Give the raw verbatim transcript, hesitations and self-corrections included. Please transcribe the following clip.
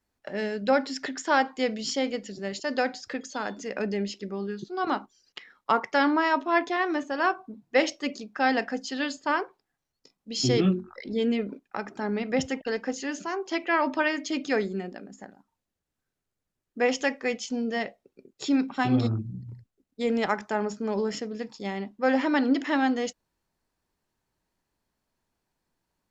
Eee, dört yüz kırk saat diye bir şey getirdiler işte. dört yüz kırk saati ödemiş gibi oluyorsun ama aktarma yaparken mesela beş dakikayla kaçırırsan bir Hı şey hı. yeni aktarmayı beş dakikayla kaçırırsan tekrar o parayı çekiyor yine de mesela. beş dakika içinde kim hangi Ha. yeni aktarmasına ulaşabilir ki yani? Böyle hemen inip hemen değiş